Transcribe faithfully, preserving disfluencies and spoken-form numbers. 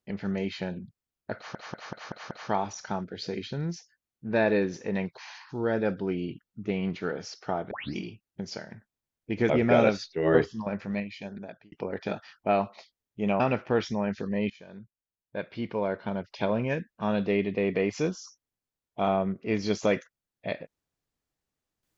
information across conversations, that is an incredibly dangerous privacy concern. Because the I've got amount a of story. personal information that people are telling, well, you know, amount of personal information that people are kind of telling it on a day-to-day basis um, is just like, eh,